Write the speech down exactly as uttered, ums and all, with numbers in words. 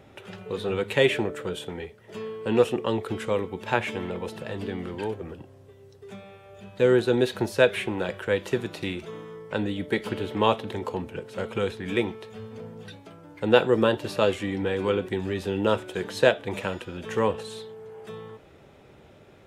was an vocational choice for me, and not an uncontrollable passion that was to end in bewilderment. There is a misconception that creativity and the ubiquitous martyrdom complex are closely linked, and that romanticized view may well have been reason enough to accept and counter the dross.